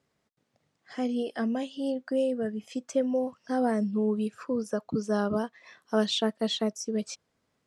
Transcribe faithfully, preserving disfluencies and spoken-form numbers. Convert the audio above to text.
Hari amahirwe babifitemo nk'abantu bifuza kuzaba abashakashatsi bakiri bato.